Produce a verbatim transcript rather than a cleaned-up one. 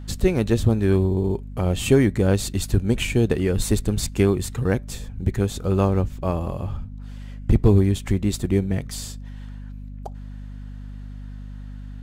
First thing I just want to uh, show you guys is to make sure that your system scale is correct, because a lot of uh, people who use three D Studio Max